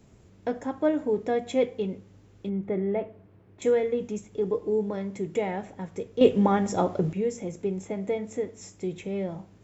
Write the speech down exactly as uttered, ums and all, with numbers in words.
A couple who tortured an intellectually disabled woman to death after eight months of abuse has been sentenced to jail